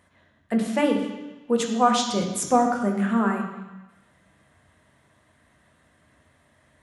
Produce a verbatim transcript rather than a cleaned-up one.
and faith which washed it sparkling high.